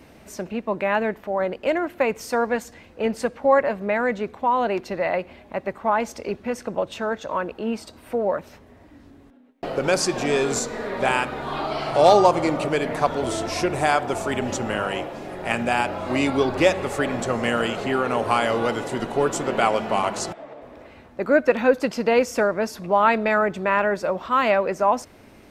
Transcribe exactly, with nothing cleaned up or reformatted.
Some people gathered for an interfaith service in support of marriage equality today at the Christ Episcopal Church on East fourth. The message is that all loving and committed couples should have the freedom to marry, and that we will get the freedom to marry here in Ohio, whether through the courts or the ballot box. The group that hosted today's service, Why Marriage Matters Ohio, is also